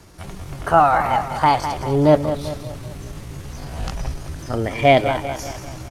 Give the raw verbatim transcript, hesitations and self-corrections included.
Car have plastic nipples on the headlights.